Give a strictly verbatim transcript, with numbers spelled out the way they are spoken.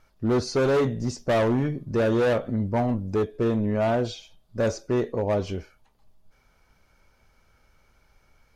Le soleil disparut derrière une bande d'épais nuages d'aspect orageux.